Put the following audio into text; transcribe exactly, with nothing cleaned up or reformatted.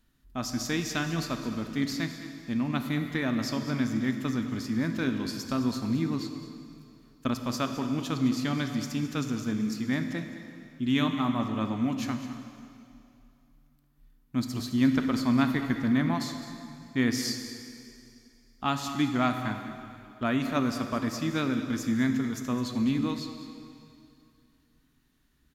hace seis años a convertirse en un agente a las órdenes directas del presidente de los Estados Unidos. Tras pasar por muchas misiones distintas desde el incidente, Leon ha madurado mucho. Nuestro siguiente personaje que tenemos es Ashley Graham, la hija desaparecida del presidente de Estados Unidos,